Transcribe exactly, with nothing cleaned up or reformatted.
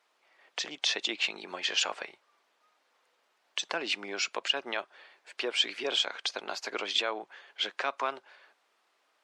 czyli trzeciej Księgi Mojżeszowej. Czytaliśmy już poprzednio w pierwszych wierszach czternastego rozdziału, że kapłan